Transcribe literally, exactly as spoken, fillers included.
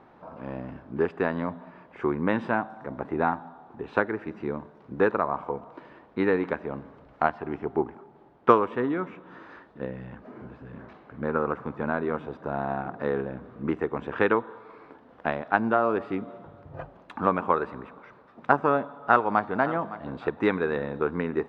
eh, de este año su inmensa capacidad de sacrificio, de trabajo y dedicación al servicio público. Todos ellos, eh, desde el primero de los funcionarios hasta el viceconsejero, eh, han dado de sí lo mejor de sí mismos. Hace algo más de un año, en septiembre de dos mil diecinueve,